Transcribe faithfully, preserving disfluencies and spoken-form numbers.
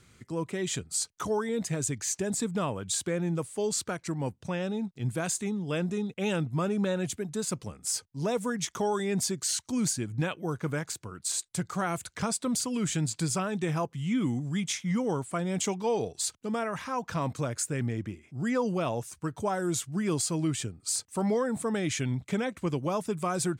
locations. Corient has extensive knowledge spanning the full spectrum of planning, investing, lending, and money management disciplines. Leverage Corient's exclusive network of experts to craft custom solutions designed to help you reach your financial goals, no matter how complex they may be. Real wealth requires real solutions. For more information, connect with a wealth advisor